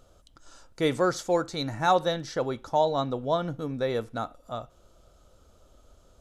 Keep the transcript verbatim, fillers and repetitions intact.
Okay, verse fourteen, how then shall we call on the one whom they have not... Uh,